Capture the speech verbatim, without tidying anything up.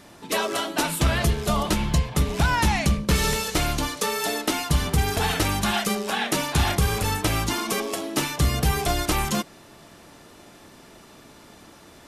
Diablo anda suelto. ¡Hey! ¡Hey, hey, hey, hey!